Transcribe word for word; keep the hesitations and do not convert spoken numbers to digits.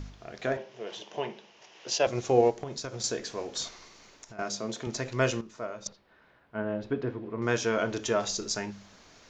Okay, which is zero point seven four or zero point seven six volts. Uh, so I'm just going to take a measurement first, and it's a bit difficult to measure and adjust at the same